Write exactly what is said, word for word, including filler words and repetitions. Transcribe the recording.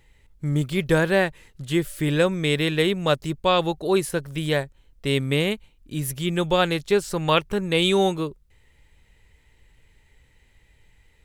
मिगी डर ऐ जे फिल्म मेरे लेई मती भावुक होई सकदी ऐ ते में इसगी निभाने च समर्थ नेईं होङ।